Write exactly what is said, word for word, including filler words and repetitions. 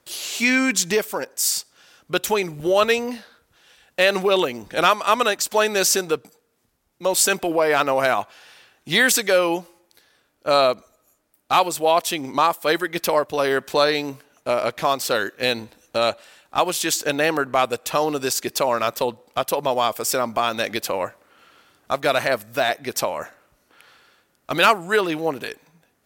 Huge difference between wanting and willing. And I'm, I'm going to explain this in the most simple way I know how. Years ago, uh, I was watching my favorite guitar player playing uh, a concert, and uh, I was just enamored by the tone of this guitar. And I told I told my wife, I said, I'm buying that guitar. I've got to have that guitar. I mean, I really wanted it.